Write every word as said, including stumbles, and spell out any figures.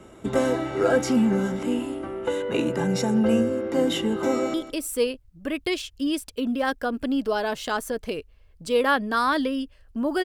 हिस्से British east India company द्वारा शासत हे, जेह्‌ड़ा नांऽ लेई मुगल